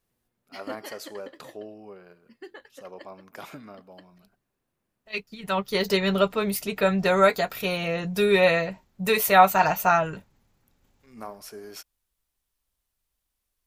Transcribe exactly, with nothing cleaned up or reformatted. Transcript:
Avant que ça soit trop, euh, ça va prendre quand même un bon moment. Ok, donc euh, je deviendrai pas musclé comme The Rock après euh, deux, euh, deux séances à la salle. Non, c'est